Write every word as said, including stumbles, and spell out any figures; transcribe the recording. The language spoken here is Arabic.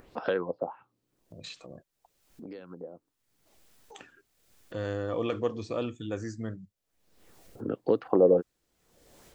ايوه صح. ماشي تمام. جامد يا عم. آه، اقول لك برضو سؤال في اللذيذ منه. ادخل يا راجل.